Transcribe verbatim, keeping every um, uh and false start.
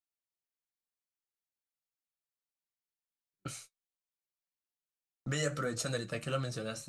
Ve, y aprovechando ahorita que lo mencionaste.